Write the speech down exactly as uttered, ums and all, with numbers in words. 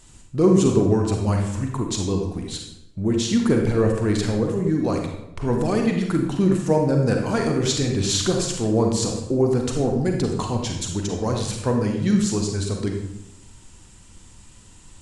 Those are the words of my frequent soliloquies, which you can paraphrase however you like, provided you conclude from them that I understand disgust for oneself or the torment of conscience which arises from the uselessness of the